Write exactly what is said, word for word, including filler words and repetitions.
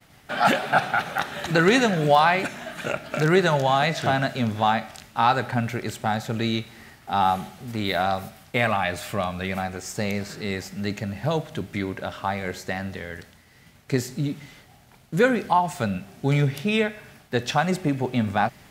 The reason why, the reason why China invite other countries, especially um, the uh, allies from the United States, is they can help to build a higher standard. Because very often when you hear the Chinese people invest,